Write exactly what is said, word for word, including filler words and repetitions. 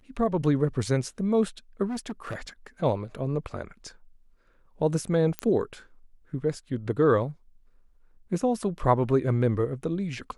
He probably represents the most aristocratic element on the planet, while this man Fort, who rescued the girl, is also probably a member of the Leisure Club.